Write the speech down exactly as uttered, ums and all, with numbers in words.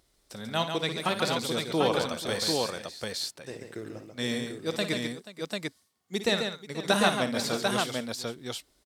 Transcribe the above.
Niin ne on kuitenkin aika sellaisia tuoreita, tuoreita pestejä. Niin, kyllä. Niin, jotenkin, jotenkin, jotenkin, miten niin kuin tähän mennessä, tähän mennessä, jos